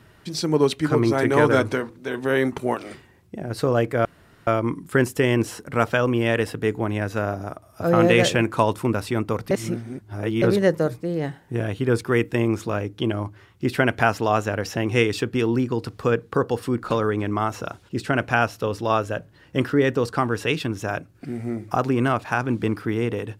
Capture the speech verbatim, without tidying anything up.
some of those people, because I know that they're they're very important. Yeah, so like, uh, um, for instance, Rafael Mier is a big one. He has a, a oh, foundation yeah, yeah. called Fundación Tortilla. Mm-hmm. Uh, he does, tortilla. Yeah, he does great things like, you know, he's trying to pass laws that are saying, hey, it should be illegal to put purple food coloring in masa. He's trying to pass those laws that and create those conversations that, mm-hmm. oddly enough, haven't been created